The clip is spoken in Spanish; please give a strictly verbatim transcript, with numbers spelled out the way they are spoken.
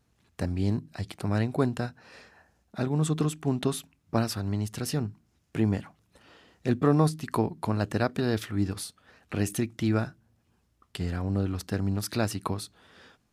También hay que tomar en cuenta algunos otros puntos para su administración. Primero, el pronóstico con la terapia de fluidos restrictiva, que era uno de los términos clásicos,